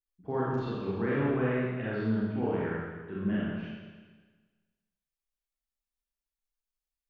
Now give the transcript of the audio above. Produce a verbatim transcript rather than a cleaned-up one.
importance of the railway as an employer diminished.